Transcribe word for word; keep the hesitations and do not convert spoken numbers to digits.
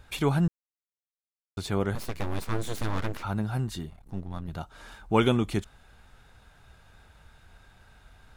필요한 재활을 했을 경우에 선수 생활은 가능한지 궁금합니다. 월간 루키의